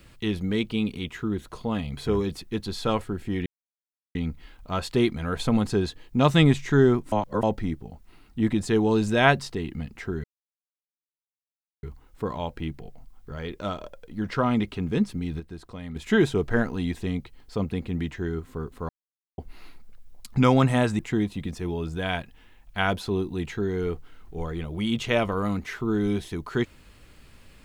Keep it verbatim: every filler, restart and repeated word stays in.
is making a truth claim. So it's it's a self-refuting uh, statement. Or if someone says, nothing is true for all people, you could say, well, is that statement true for all people, right? Uh, you're trying to convince me that this claim is true, so apparently you think something can be true for, for all people. No one has the truth. You can say, well, is that absolutely true? Or, you know, we each have our own truth. So Christians